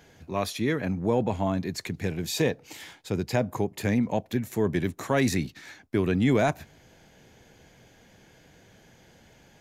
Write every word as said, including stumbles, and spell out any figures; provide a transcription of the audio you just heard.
last year and well behind its competitive set. So the Tabcorp team opted for a bit of crazy. Build a new app